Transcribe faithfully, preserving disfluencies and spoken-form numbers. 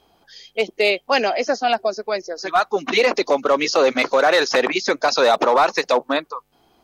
Este, bueno, esas son las consecuencias. ¿Se va a cumplir este compromiso de mejorar el servicio en caso de aprobarse este aumento?